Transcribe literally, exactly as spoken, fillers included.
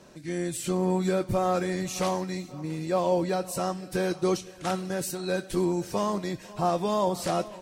که سوی پریشانی می آید سمت دشمن مثل طوفانی حواست